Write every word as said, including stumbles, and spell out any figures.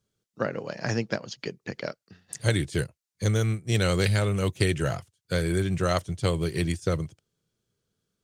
right away. I think that was a good pickup. I do too. And then, you know, they had an okay draft. Uh, they didn't draft until the eighty-seventh